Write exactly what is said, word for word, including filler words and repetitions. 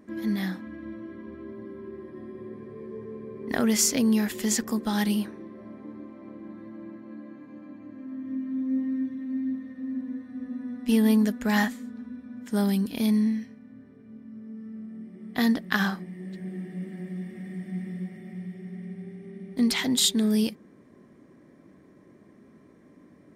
and now. Noticing your physical body. Feeling the breath flowing in and out. Intentionally